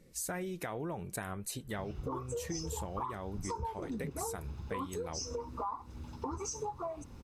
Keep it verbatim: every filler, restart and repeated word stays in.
西九龍站設有貫穿所有月台的神秘樓